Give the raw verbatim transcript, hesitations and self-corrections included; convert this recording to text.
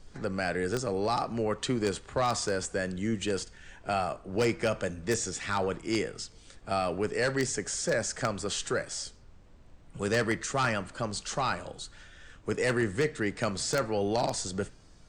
The matter is, there's a lot more to this process than you just uh, wake up and this is how it is. Uh, with every success comes a stress. With every triumph comes trials. With every victory comes several losses before